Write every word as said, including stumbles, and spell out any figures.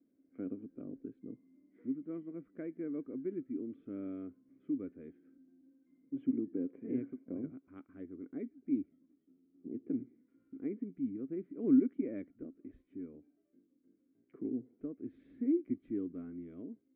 verder vertaald is nog. We moeten trouwens nog even kijken welke ability ons uh, Zubat heeft. Zubat, ja. Hij heeft, ook, hij, hij heeft ook een item key. Item. Een item key, wat heeft hij? Oh, een Lucky Egg, dat is chill. Cool. Dat is zeker chill, Daniel.